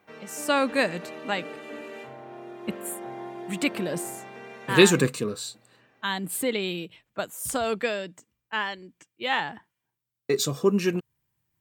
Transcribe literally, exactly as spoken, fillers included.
It's so good. Like, it's ridiculous. It and, is ridiculous. And silly, but so good. And, yeah. It's one hundred